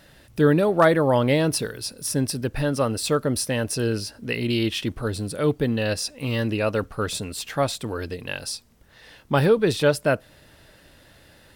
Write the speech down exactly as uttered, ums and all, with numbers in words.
There are no right or wrong answers, since it depends on the circumstances, the A D H D person's openness, and the other person's trustworthiness. My hope is just that